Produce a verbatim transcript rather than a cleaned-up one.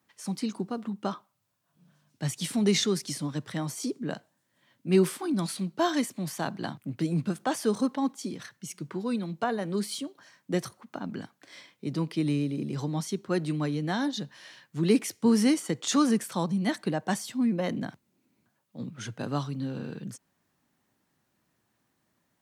Sont-ils coupables ou pas? Parce qu'ils font des choses qui sont répréhensibles, mais au fond, ils n'en sont pas responsables. Ils ne peuvent pas se repentir, puisque pour eux, ils n'ont pas la notion d'être coupables. Et donc, les, les, les romanciers poètes du Moyen-Âge voulaient exposer cette chose extraordinaire que la passion humaine. Bon, je peux avoir une... une